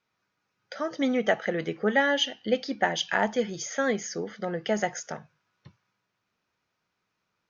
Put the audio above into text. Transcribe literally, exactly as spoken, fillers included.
Trente minutes après le décollage, l'équipage a atterri sain et sauf dans le Kazakhstan.